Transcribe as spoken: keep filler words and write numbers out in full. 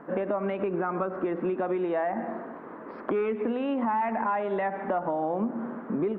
तो हमने एक एग्जांपल स्केर्सली का भी लिया है। Scarcely had I left the home,